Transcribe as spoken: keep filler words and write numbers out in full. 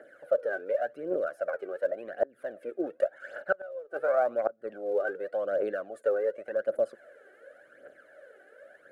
مئة وسبعة وثمانين ألفا في أوت. هذا وارتفع معدل البطالة إلى مستويات ثلاثة فاصلة